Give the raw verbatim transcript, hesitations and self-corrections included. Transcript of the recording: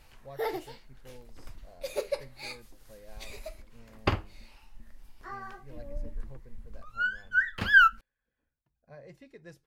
watch different people's uh, big boards play out, and, and you know, like I said, you're hoping for that home run. Uh, I think at this